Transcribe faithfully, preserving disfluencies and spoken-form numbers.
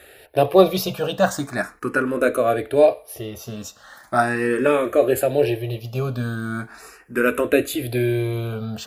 D'un point de vue sécuritaire, c'est clair. Totalement d'accord avec toi. C'est, c'est, c'est... Bah, là, encore récemment, j'ai vu les vidéos de, de la tentative de...